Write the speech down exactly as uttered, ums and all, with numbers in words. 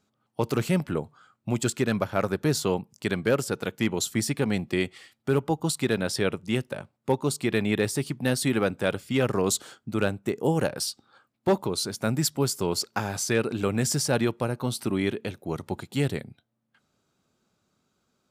Otro ejemplo, muchos quieren bajar de peso, quieren verse atractivos físicamente, pero pocos quieren hacer dieta, pocos quieren ir a ese gimnasio y levantar fierros durante horas. Pocos están dispuestos a hacer lo necesario para construir el cuerpo que quieren.